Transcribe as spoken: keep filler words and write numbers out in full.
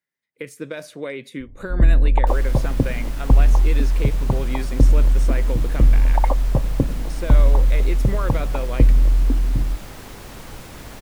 it's the best way to permanently get rid of something unless it is capable of using Slip the Cycle to come back. So it's more about the, like,